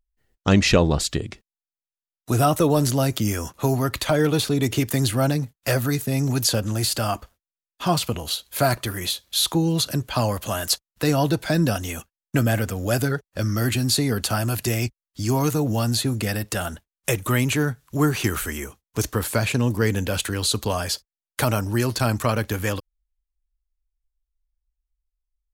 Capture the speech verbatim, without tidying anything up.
I'm Shel Lustig. Without the ones like you, who work tirelessly to keep things running, everything would suddenly stop. Hospitals, factories, schools, and power plants, they all depend on you. No matter the weather, emergency, or time of day, you're the ones who get it done. At Grainger, we're here for you with professional-grade industrial supplies. Count on real-time product availability.